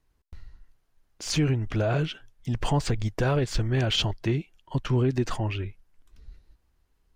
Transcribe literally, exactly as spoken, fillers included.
Sur une plage, il prend sa guitare et se met à chanter, entouré d'étrangers.